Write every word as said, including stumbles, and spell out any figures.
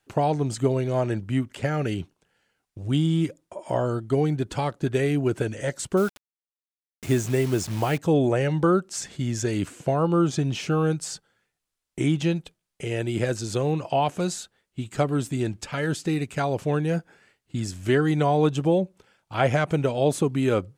problems going on in Butte County. We are going to talk today with an expert. His name is Michael Lamberts. He's a farmer's insurance agent, and he has his own office. He covers the entire state of California. He's very knowledgeable. I happen to also be a